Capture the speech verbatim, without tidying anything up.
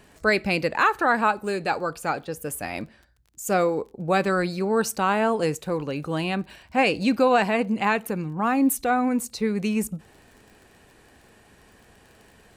spray painted after I hot glued, that works out just the same. So whether your style is totally glam, hey, you go ahead and add some rhinestones to these